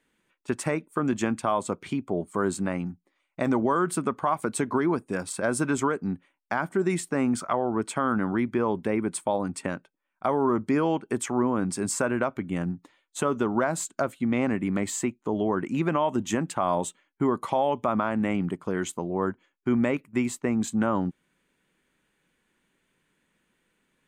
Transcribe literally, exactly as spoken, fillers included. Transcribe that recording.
to take from the Gentiles a people for his name. And the words of the prophets agree with this, as it is written, "After these things I will return and rebuild David's fallen tent. I will rebuild its ruins and set it up again, so the rest of humanity may seek the Lord, even all the Gentiles who are called by my name, declares the Lord, who make these things known."